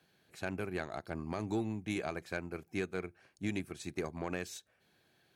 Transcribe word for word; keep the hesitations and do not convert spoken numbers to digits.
Alexander yang akan manggung di Alexander Theatre, University of Monash